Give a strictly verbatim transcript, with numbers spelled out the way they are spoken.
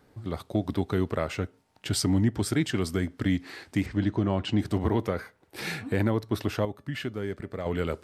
lahko kdo kaj vpraša, če se mu ni posrečilo zdaj pri teh velikonočnih dobrotah. Ena od poslušalk piše, da je pripravljala